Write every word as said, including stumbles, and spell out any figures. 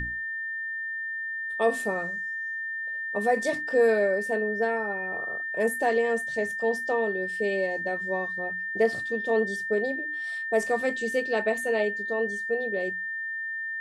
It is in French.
Enfin, on va dire que ça nous a installé un stress constant, le fait d'avoir, euh, d'être tout le temps disponible. Parce qu'en fait, tu sais que la personne, elle est tout le temps disponible, elle est